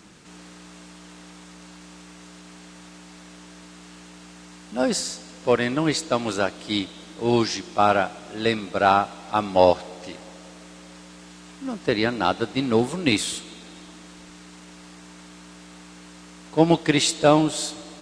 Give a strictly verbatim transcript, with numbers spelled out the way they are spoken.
Nós, porém, não estamos aqui hoje para lembrar a morte. Não teria nada de novo nisso. Como cristãos,